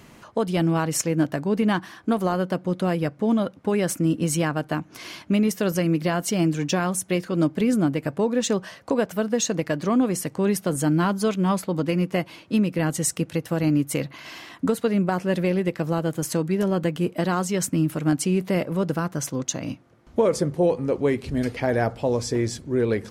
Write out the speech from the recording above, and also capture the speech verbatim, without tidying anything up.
Од јануари следната година, но владата потоа ја појасни изјавата. Министрот за имиграција Ендрю Џајлс претходно призна дека погрешил кога тврдеше дека дронови се користат за надзор на ослободените имиграцијски претвореници. Господин Батлер вели дека владата се обидела да ги разјасни информациите во двата случаи. Well, it's important that we communicate our policies really